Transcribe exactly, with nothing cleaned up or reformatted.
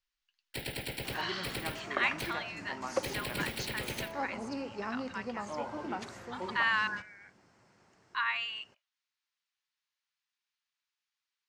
I tell you that so much has surprised me about podcasting. Um, I